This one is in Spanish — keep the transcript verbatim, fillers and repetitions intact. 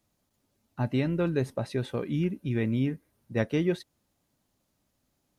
Atiendo el despacioso ir y venir de aquellos